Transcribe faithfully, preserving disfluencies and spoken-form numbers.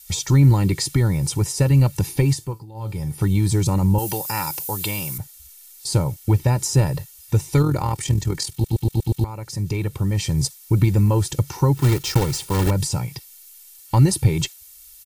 streamlined experience with setting up the Facebook login for users on a mobile app or game. So, with that said, the third option to explore products and data permissions would be the most appropriate choice for a website. On this page,